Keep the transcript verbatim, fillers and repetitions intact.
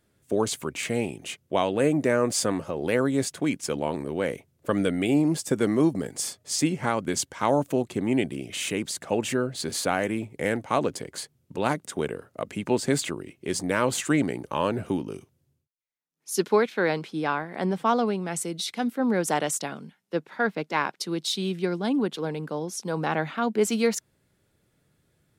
force for change, while laying down some hilarious tweets along the way. From the memes to the movements, see how this powerful community shapes culture, society, and politics. Black Twitter, A People's History, is now streaming on Hulu. Support for N P R and the following message come from Rosetta Stone, the perfect app to achieve your language learning goals no matter how busy your schedule.